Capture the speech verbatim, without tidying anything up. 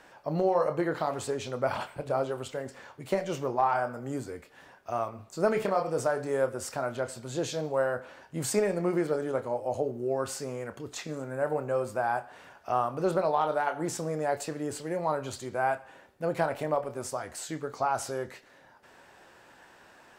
a more, a bigger conversation about adagio for strings. We can't just rely on the music. Um, so then we came up with this idea of this kind of juxtaposition where you've seen it in the movies where they do like a, a whole war scene or Platoon, and everyone knows that. Um, but there's been a lot of that recently in the activities, so we didn't want to just do that. Then we kind of came up with this like super classic